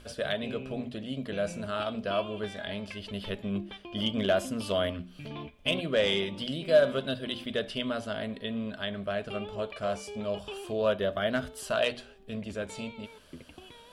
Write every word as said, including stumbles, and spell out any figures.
dass wir einige Punkte liegen gelassen haben, da wo wir sie eigentlich nicht hätten liegen lassen sollen. Anyway, die Liga wird natürlich wieder Thema sein in einem weiteren Podcast noch vor der Weihnachtszeit in dieser zehnten